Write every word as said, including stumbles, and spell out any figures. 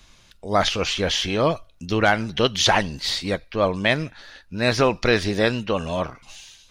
l'associació durant dotze anys i actualment n'és el president d'honor.